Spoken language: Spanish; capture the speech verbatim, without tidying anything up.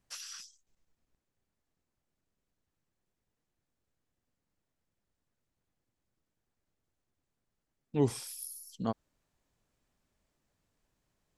Uf, no.